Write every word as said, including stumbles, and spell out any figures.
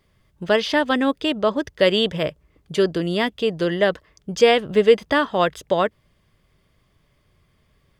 वर्षावनों के बहुत करीब है, जो दुनिया के दुर्लभ जैव विविधता हॉटस्पॉट